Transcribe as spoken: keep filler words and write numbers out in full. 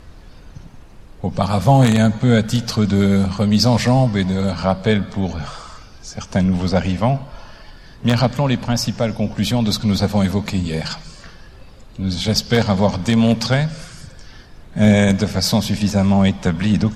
auparavant, et un peu à titre de remise en jambe et de rappel pour certains nouveaux arrivants, bien rappelons les principales conclusions de ce que nous avons évoqué hier. J'espère avoir démontré euh, de façon suffisamment établie et